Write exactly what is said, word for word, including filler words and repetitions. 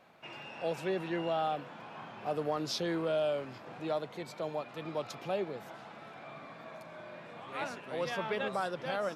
All three of you um, are the ones who uh, the other kids don't want, didn't want to play with. Basically. Or was yeah, forbidden by the parents.